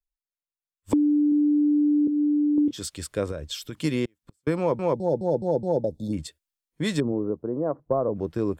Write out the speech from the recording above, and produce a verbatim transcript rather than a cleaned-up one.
сказать, что Киреев по своему отлить, видимо, уже приняв пару бутылок